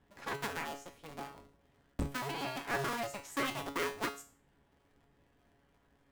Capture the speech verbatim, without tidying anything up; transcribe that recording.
compromise, if you will. For me, I'm always excited about what's